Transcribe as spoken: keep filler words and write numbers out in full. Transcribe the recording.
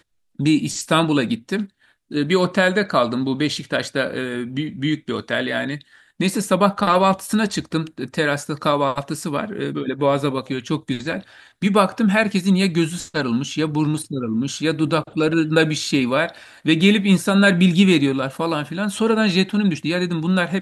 Bir İstanbul'a gittim. E, Bir otelde kaldım. Bu Beşiktaş'ta e, bü- büyük bir otel yani. Neyse sabah kahvaltısına çıktım. Terasta kahvaltısı var. E, Böyle boğaza bakıyor. Çok güzel. Bir baktım herkesin ya gözü sarılmış, ya burnu sarılmış, ya dudaklarında bir şey var. Ve gelip insanlar bilgi veriyorlar falan filan. Sonradan jetonum düştü. Ya dedim bunlar hep